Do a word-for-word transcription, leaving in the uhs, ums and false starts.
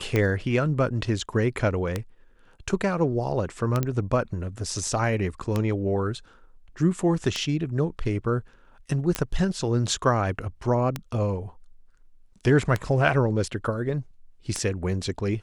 care, he unbuttoned his gray cutaway, took out a wallet from under the button of the Society of Colonial Wars, drew forth a sheet of notepaper, and with a pencil inscribed a broad O. "There's my collateral, Mister Cargan," he said whimsically,